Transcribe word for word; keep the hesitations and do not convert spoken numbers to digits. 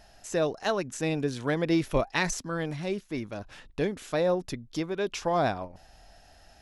Sell Alexander's remedy for asthma and hay fever. Don't fail to give it a trial.